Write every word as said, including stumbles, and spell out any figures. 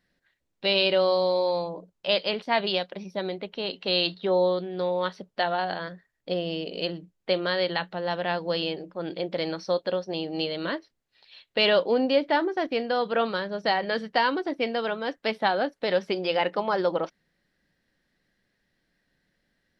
pero él, él sabía precisamente que, que yo no aceptaba eh, el tema de la palabra güey en- con, entre nosotros ni, ni demás. Pero un día estábamos haciendo bromas, o sea, nos estábamos haciendo bromas pesadas, pero sin llegar como a lo grosero.